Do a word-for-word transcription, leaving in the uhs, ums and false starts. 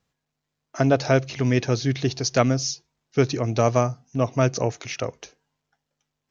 Anderthalb Kilometer südlich des Dammes wird die Ondava nochmals aufgestaut.